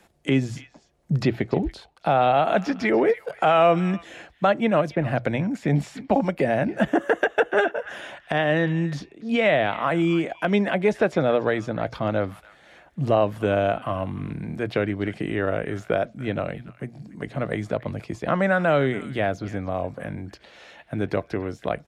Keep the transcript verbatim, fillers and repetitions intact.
is difficult uh, to deal with. Um, but, you know, it's been happening since Paul McGann. And, yeah, I I mean, I guess that's another reason I kind of love the um, the Jodie Whittaker era, is that, you know, we, we kind of eased up on the kissing. I mean, I know Yaz was in love and and the Doctor was, like,